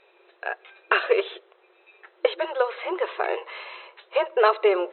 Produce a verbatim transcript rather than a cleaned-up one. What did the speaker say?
Ach, ich... Ich bin bloß hingefallen. Hinten auf dem